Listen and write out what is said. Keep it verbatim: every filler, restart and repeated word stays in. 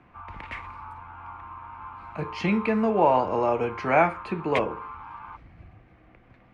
A chink in the wall allowed a draft to blow.